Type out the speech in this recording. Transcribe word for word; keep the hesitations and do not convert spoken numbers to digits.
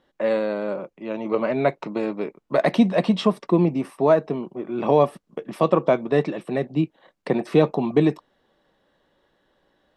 آه يعني بما انك ب... ب... ب- اكيد اكيد شفت كوميدي في وقت م- اللي هو في الفتره بتاعت بدايه الالفينات دي، كانت فيها قنبله